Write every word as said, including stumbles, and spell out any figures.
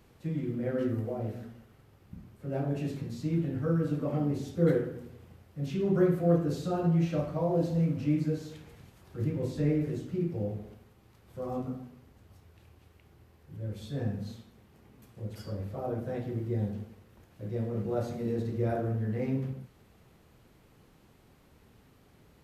to you, Mary, your wife. For that which is conceived in her is of the Holy Spirit, and she will bring forth a son, and you shall call his name Jesus, for he will save his people from their sins. Let's pray. Father, thank you again. Again, what a blessing it is to gather in your name.